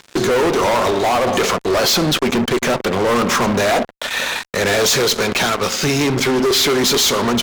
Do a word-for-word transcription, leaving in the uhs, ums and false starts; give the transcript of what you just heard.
go, there are a lot of different lessons we can pick up and learn from that. And as has been kind of a theme through this series of sermons,